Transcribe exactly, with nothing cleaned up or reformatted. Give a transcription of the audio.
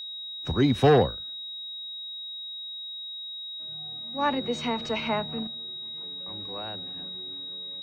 three four. Why did this have to happen? I'm glad it happened.